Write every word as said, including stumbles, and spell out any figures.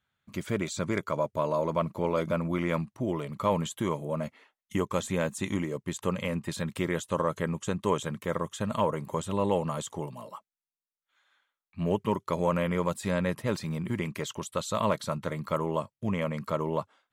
Fedissä virkavapaalla olevan kollegan William Poolin kaunis työhuone, joka sijaitsi yliopiston entisen kirjastorakennuksen toisen kerroksen aurinkoisella lounaiskulmalla. Muut nurkkahuoneeni ovat sijainneet Helsingin ydinkeskustassa Aleksanterin kadulla, Unionin kadulla